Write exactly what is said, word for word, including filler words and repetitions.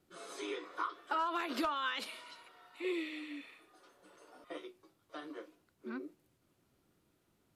Oh my god! Hey, Thunder. Hmm?